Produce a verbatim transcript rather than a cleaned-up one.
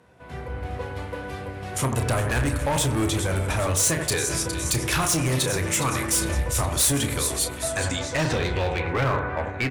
From the dynamic automotive and apparel sectors to cutting-edge electronics, pharmaceuticals, and the ever-evolving realm of